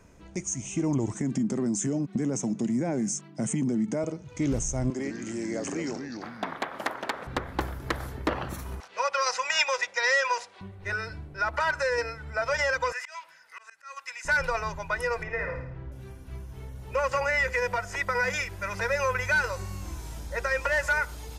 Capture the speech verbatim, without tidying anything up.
exigieron la urgente intervención de las autoridades a fin de evitar que la sangre llegue al río. Nosotros asumimos y creemos que el, la parte de la dueña de la concesión los está utilizando a los compañeros mineros. No son ellos quienes participan ahí, pero se ven obligados. Esta empresa